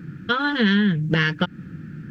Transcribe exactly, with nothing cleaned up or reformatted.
Có hả bà con